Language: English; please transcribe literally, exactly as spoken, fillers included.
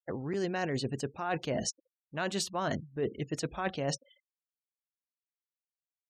It really matters if it's a podcast, not just mine, but if it's a podcast,